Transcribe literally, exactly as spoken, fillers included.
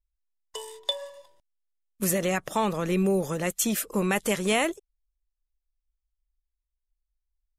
Vous allez apprendre les mots relatifs au matériel